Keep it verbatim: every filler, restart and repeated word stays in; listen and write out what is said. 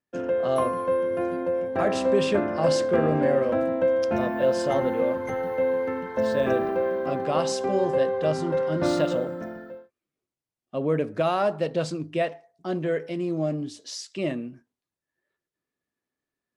Um, Archbishop Oscar Romero of El Salvador said, "A gospel that doesn't unsettle, a word of God that doesn't get under anyone's skin,